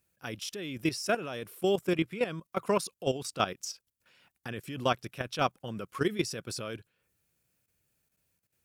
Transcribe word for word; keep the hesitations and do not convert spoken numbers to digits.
H D this Saturday at four thirty p m across all states. And if you'd like to catch up on the previous episode,